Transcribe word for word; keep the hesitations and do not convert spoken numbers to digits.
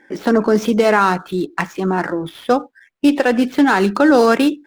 Sono considerati, assieme al rosso, i tradizionali colori